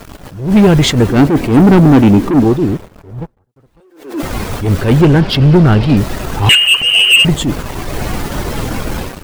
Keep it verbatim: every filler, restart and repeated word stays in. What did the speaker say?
movie ஆடிஷனுக்காக camera முன்னாடி நிற்கும் போது என் கையெல்லாம் சில்லுனாகி